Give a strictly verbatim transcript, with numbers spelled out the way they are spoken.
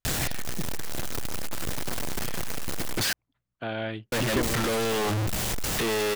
Ay, por ejemplo, eh,